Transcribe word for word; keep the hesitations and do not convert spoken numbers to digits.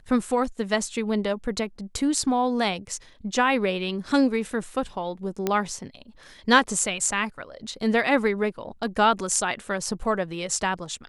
From forth the vestry window projected two small legs, gyrating, hungry for foothold with larceny, not to say sacrilege, in their every wriggle, a godless sight for a support of the establishment.